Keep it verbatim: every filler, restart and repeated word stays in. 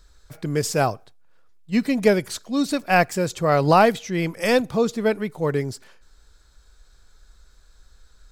to miss out. You can get exclusive access to our live stream and post-event recordings